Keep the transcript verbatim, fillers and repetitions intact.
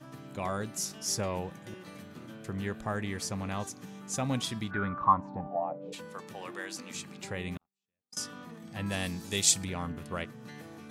guards. So from your party or someone else, someone should be doing constant watch for polar bears, and you should be trading on ships. And then they should be armed with right.